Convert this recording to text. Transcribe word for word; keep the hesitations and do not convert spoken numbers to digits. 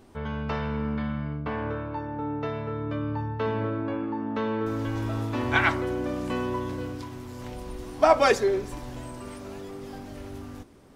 Bye, boys.